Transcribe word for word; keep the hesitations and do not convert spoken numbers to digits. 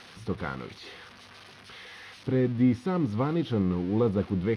Stokanović. Pred i sam zvaničan ulazak u dve